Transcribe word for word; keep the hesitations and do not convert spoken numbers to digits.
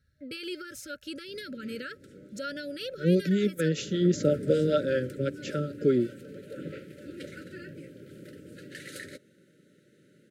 Deliver सकिदैन भनेर जनाउनै भएन रहेछ। मेसी सर्वदा ए मच्छा कोही